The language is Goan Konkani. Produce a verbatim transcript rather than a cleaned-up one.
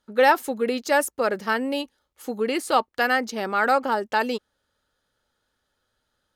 सगळ्या फुगडीच्या स्पर्धांनी फुगडी सोंपतना झेमाडो घालतालीं.